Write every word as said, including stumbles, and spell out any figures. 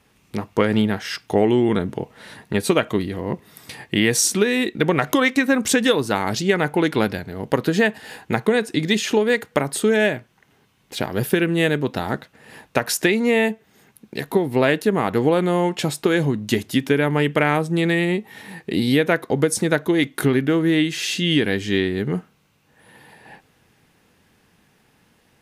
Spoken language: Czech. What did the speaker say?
napojený na školu nebo něco takového, jestli, nebo nakolik je ten předěl září a nakolik leden, jo? Protože nakonec, i když člověk pracuje třeba ve firmě nebo tak, tak stejně jako v létě má dovolenou, často jeho děti teda mají prázdniny, je tak obecně takový klidovější režim.